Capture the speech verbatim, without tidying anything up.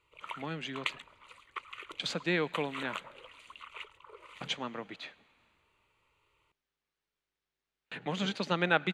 v mojom živote? Čo sa deje okolo mňa? A čo mám robiť? Možno, že to znamená byť